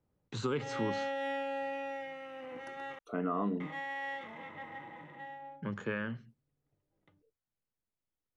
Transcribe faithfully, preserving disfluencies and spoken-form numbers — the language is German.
Bist du Rechtsfuß? Keine Ahnung. Okay.